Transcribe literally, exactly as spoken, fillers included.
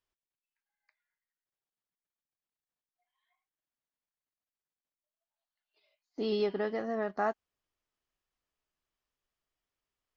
Sí, yo creo que de verdad